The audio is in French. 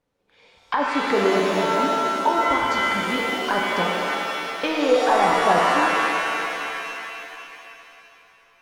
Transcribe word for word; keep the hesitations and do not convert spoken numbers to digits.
à ce que l'individu en particulier attend et à la façon